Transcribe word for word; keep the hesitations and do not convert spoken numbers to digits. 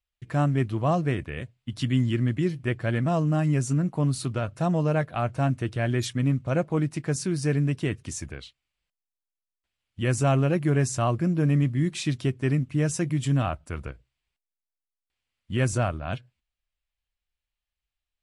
Erkan ve Duval Bey'de, iki bin yirmi bir'de kaleme alınan yazının konusu da tam olarak artan tekelleşmenin para politikası üzerindeki etkisidir. Yazarlara göre salgın dönemi büyük şirketlerin piyasa gücünü arttırdı. Yazarlar,